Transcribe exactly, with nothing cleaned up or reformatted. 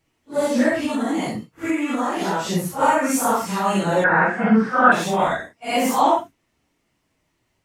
Like European linen, premium luggage options, buttery soft Italian leather bags, and so much more. And it's all